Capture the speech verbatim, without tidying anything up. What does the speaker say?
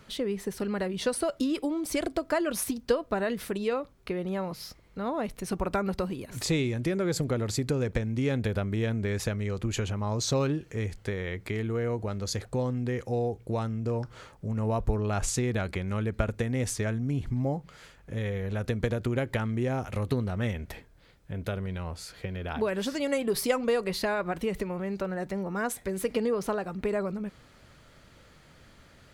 Lleve ese sol maravilloso y un cierto calorcito para el frío que veníamos, ¿no? Este, soportando estos días. Sí, entiendo que es un calorcito dependiente también de ese amigo tuyo llamado sol, este, que luego cuando se esconde o cuando uno va por la acera que no le pertenece al mismo, eh, la temperatura cambia rotundamente en términos generales. Bueno, yo tenía una ilusión, veo que ya a partir de este momento no la tengo más. Pensé que no iba a usar la campera cuando me